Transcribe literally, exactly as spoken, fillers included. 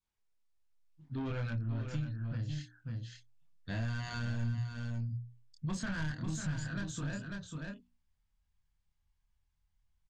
دور انا دلوقتي. ماشي ماشي. آه بص انا بص انا هسألك سؤال.